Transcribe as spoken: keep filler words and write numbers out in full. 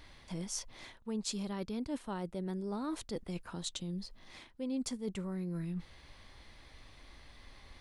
when she had identified them and laughed at their costumes, went into the drawing room.